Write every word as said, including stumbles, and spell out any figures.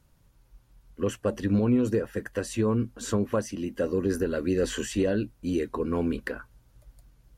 Los patrimonios de afectación son facilitadores de la vida social y económica.